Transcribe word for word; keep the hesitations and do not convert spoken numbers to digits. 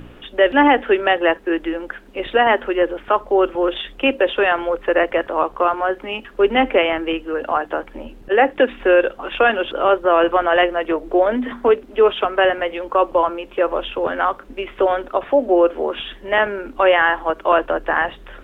De lehet, hogy meglepődünk, és lehet, hogy ez a szakorvos képes olyan módszereket alkalmazni, hogy ne kelljen végül altatni. Legtöbbször sajnos azzal van a legnagyobb gond, hogy gyorsan belemegyünk abba, amit javasolnak, viszont a fogorvos nem ajánlhat altatást